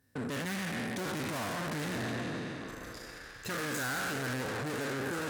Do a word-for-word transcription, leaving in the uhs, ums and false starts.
Việt Nam tôi thì bỏ thế. Theo đánh giá thì Hà Nội hiện là địa phương